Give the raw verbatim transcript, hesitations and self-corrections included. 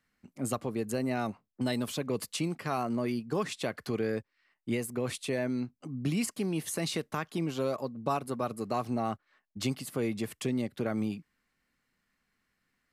zapowiedzenia najnowszego odcinka, no i gościa, który jest gościem bliskim mi w sensie takim, że od bardzo, bardzo dawna dzięki swojej dziewczynie, która mi